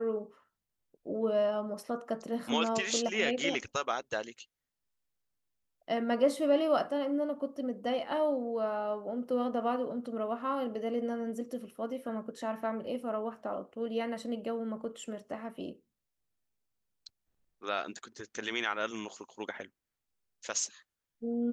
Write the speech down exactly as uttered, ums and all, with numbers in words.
و- ومواصلات كانت ما رخمة قلتليش وكل ليه حاجة. اجيلك؟ طيب اعدي عليك. آه، ما جاش في بالي وقتها لان انا كنت متضايقة و- وقمت واخدة بعضي وقمت مروحة، بدل ان انا نزلت في الفاضي فما كنتش عارفة اعمل ايه، فروحت على طول يعني عشان الجو ما كنتش مرتاحة فيه. لا انت كنت تكلميني على الاقل نخرج خروجه حلوه، فسح.